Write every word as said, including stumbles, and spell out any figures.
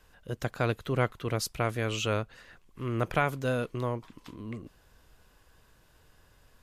taka lektura, która sprawia, że naprawdę no,